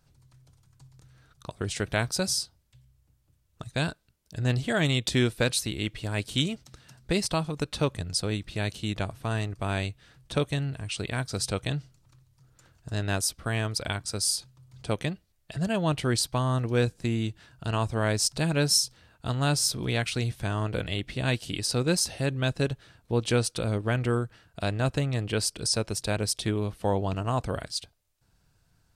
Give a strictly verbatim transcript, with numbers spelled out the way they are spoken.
Call restrict access, like that. And then here I need to fetch the A P I key based off of the token. So A P I key.find by token, actually access token. And then that's params access token. And then I want to respond with the unauthorized status unless we actually found an A P I key. So this head method will just uh, render uh, nothing and just set the status to four oh one unauthorized.